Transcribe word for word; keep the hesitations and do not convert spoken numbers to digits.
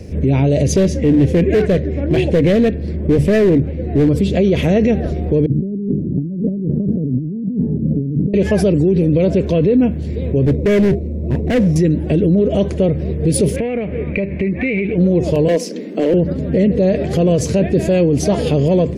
يعني على اساس ان فرقتك محتاجه لك وفاول ومفيش اي حاجه، وبالتالي خسر جهود المباريات القادمه، وبالتالي أزم الامور اكتر بصفاره كانت تنتهي الامور خلاص. اهو انت خلاص خدت فاول صح غلط